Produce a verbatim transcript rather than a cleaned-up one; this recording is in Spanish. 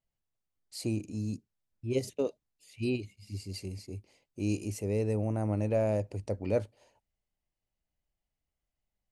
Sí, y, y eso, sí, sí, sí, sí, sí. Y, y se ve de una manera espectacular.